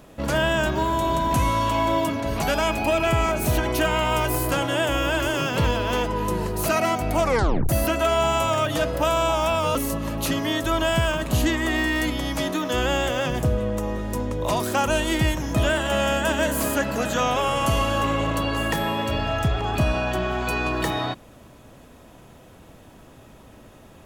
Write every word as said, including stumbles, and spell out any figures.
همون دلم پر از شکستنه، سرم پر صدای پاس، کی میدونه کی میدونه آخر این قصه کجا.